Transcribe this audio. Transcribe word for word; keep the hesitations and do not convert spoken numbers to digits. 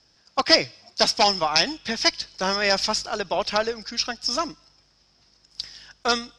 Okay, das bauen wir ein. Perfekt. Da haben wir ja fast alle Bauteile im Kühlschrank zusammen. Ähm,